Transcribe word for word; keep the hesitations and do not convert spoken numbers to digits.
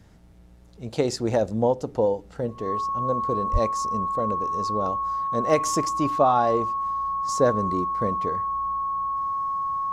In case we have multiple printers, I'm going to put an X in front of it as well. An X sixty-five seventy printer.